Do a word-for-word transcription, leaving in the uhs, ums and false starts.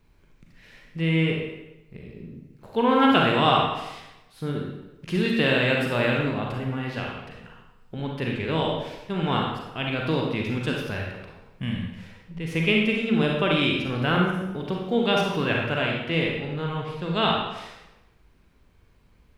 で、えー、心の中ではその気づいたやつがやるのが当たり前じゃんみたいな思ってるけど、でもまあありがとうっていう気持ちは伝えたと、うん、で世間的にもやっぱりその男、男が外で働いて女の人が